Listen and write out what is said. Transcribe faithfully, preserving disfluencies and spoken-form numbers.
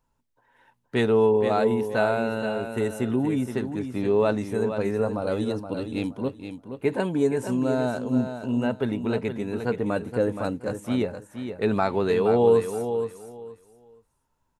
Pero ahí está C S. Lewis, el que escribió Alicia en el País de las Maravillas, por ejemplo, que también es una, un- una película que tiene esa temática de fantasía. El Mago de Oz.